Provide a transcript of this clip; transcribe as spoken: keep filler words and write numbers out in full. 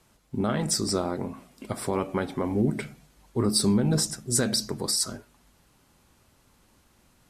Nein zu sagen erfordert manchmal Mut oder zumindest Selbstbewusstsein.